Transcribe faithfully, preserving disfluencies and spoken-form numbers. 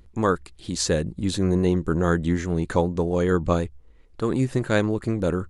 "Mark," he said, using the name Bernard usually called the lawyer by, "don't you think I am looking better?"